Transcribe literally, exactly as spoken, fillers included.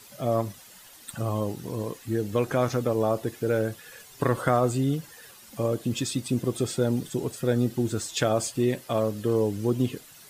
a je velká řada látek, které prochází tím čistícím procesem, jsou odstraněny pouze z části a do vodních